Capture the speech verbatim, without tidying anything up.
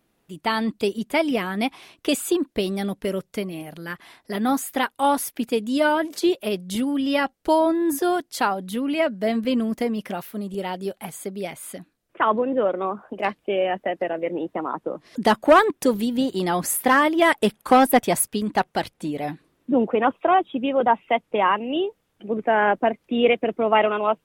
di tante italiane che si impegnano per ottenerla. La nostra ospite di oggi è Giulia Ponzo. Ciao Giulia, benvenuta ai microfoni di Radio S B S. Ciao, buongiorno, grazie a te per avermi chiamato. Da quanto vivi in Australia e cosa ti ha spinta a partire? Dunque, in Australia ci vivo da sette anni. Ho voluto partire per provare una nuova